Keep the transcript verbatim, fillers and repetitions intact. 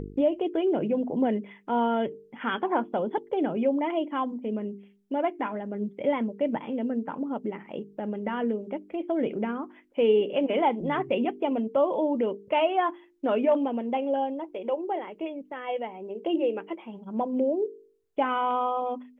với cái tuyến nội dung của mình, uh, họ có thật sự thích cái nội dung đó hay không, thì mình mới bắt đầu là mình sẽ làm một cái bảng để mình tổng hợp lại và mình đo lường các cái số liệu đó. Thì em nghĩ là nó sẽ giúp cho mình tối ưu được cái uh, nội dung mà mình đăng lên nó sẽ đúng với lại cái insight và những cái gì mà khách hàng họ mong muốn cho